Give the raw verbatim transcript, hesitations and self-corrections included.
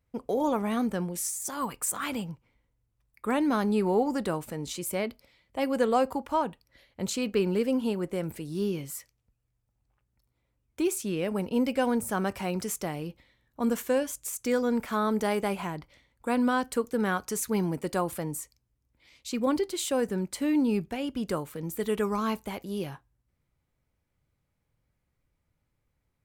all around them was so exciting. Grandma knew all the dolphins, she said. They were the local pod, and she'd been living here with them for years. This year, when Indigo and Summer came to stay, on the first still and calm day they had, Grandma took them out to swim with the dolphins. She wanted to show them two new baby dolphins that had arrived that year.